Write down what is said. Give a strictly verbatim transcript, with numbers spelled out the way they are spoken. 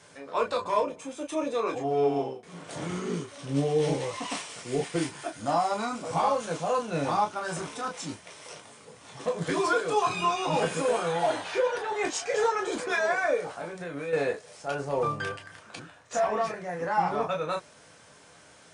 아, 딱 가을이 추수철이잖아 지금. 우와. 나는 갈았네 갈았네. 방앗간에서 쪘지. 이거 왜 또 왔어? 왜 또 와요? 키우는 형이 시켜주라는 짓해. 아 근데 왜 쌀 사오는 거야? 사오라는 게 아니라